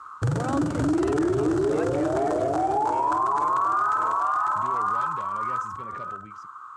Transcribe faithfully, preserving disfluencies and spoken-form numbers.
Well, do a rundown. I guess it's been a couple weeks.